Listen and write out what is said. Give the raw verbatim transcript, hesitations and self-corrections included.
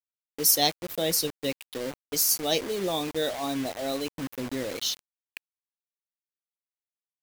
The Sacrifice of Victor is slightly longer on the early configuration.